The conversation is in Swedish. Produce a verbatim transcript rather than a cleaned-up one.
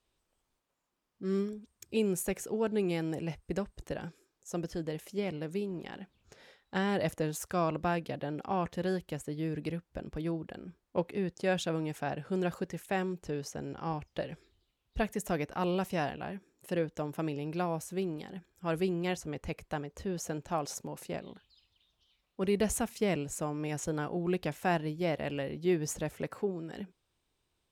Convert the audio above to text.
Mm. Insektsordningen Lepidoptera, som betyder fjällvingar, är efter skalbaggar den artrikaste djurgruppen på jorden och utgörs av ungefär hundrasjuttiofem tusen arter. Praktiskt taget alla fjärilar, förutom familjen glasvingar, har vingar som är täckta med tusentals små fjäll. Och det är dessa fjäll som med sina olika färger eller ljusreflektioner